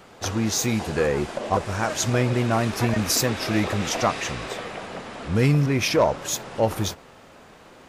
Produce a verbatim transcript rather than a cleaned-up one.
as we see today are perhaps mainly nineteenth century constructions, mainly shops, office